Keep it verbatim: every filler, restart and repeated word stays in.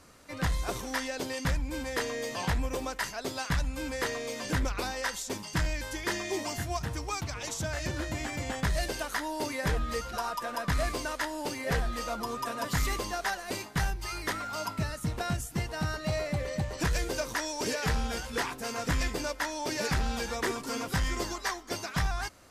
اخويا اللي مني عمره ما تخلى عني، معايا في شدتي وفي وقت وجعي شايلني. انت اخويا اللي طلعت انا بابن ابويا، اللي بموت انا في الشده بلاقيك جنبي، عكازي بسند عليك. انت اخويا اللي طلعت انا بابن ابويا، اللي بموت انا في